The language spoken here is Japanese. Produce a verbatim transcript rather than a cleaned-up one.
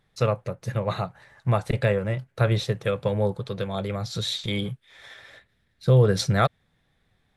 育ったっていうのは、まあ世界をね、旅しててやっぱ思うことでもありますし、そうですね。